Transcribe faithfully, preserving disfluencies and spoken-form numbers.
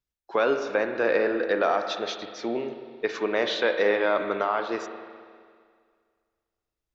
Quels venda el ella atgna stizun e furnescha era menaschis.